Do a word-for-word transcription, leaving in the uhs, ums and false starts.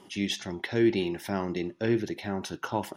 produced from codeine found in over-the-counter cough